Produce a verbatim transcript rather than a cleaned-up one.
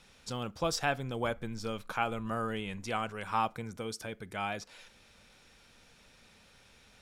zone, and plus having the weapons of Kyler Murray and DeAndre Hopkins, those type of guys.